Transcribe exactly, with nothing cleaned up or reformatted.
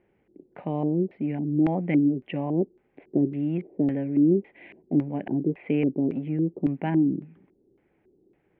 because you are more than your job, studies, salaries, and what others say about you combined.